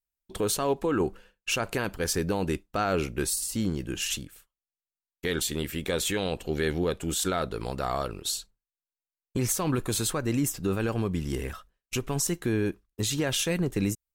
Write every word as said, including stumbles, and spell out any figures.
autres Sao Paulo, chacun précédant des pages de signes et de chiffres. « Quelle signification trouvez-vous à tout cela » demanda Holmes. « Il semble que ce soit des listes de valeurs mobilières. Je pensais que J H N était les